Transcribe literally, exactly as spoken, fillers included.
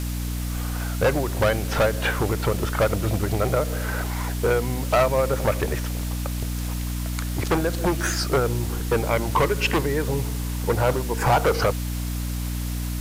Na gut, mein Zeithorizont ist gerade ein bisschen durcheinander, ähm, aber das macht ja nichts. Ich bin letztens ähm, in einem College gewesen und habe über Vaterschaft